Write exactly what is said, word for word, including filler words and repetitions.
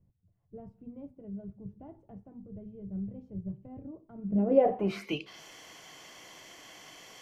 Les finestres dels costats estan protegides amb reixes de ferro amb treball artístic.